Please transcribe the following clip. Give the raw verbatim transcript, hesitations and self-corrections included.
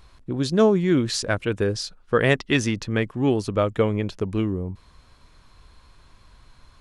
It was no use, after this, for Aunt Izzie to make rules about going into the Blue Room.